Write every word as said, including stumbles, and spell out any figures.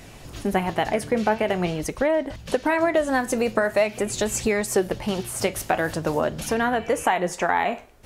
Since I have that ice cream bucket, I'm going to use a grid. The primer doesn't have to be perfect, it's just here so the paint sticks better to the wood. So now that this side is dry,